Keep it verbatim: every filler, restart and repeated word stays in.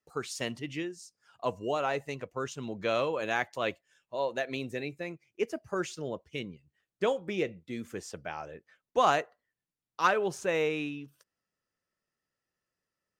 percentages of what I think a person will go and act like, oh, that means anything. It's a personal opinion. Don't be a doofus about it. But I will say